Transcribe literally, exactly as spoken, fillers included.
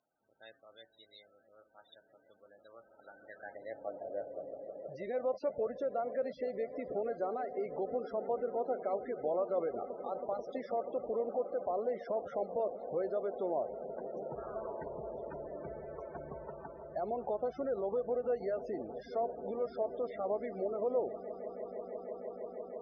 জিনের বাদশা পরিচয় দানকারী সেই ব্যক্তি ফোনে জানায় এই গোপন সম্পদের কথা কাউকে বলা যাবে না, আর পাঁচটি শর্ত পূরণ করতে পারলেই সব সম্পদ হয়ে যাবে তোমার। এমন কথা শুনে লোভে পড়ে যায় ইয়াসিন। সবগুলো শর্ত স্বাভাবিক মনে হলেও